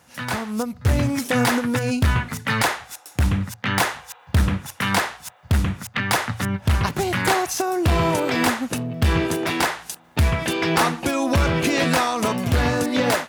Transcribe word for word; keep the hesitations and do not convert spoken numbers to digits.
Come and bring them to me. I've been gone so long. I've been working on a plan, yeah.